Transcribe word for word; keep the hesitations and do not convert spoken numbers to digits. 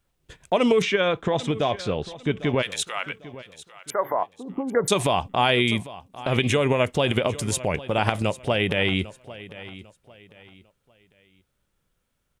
Onimusha crossed with Dark Souls. Good, good way to describe it. So far. So far. I have enjoyed what I've played of it up to this point, but I have not played a...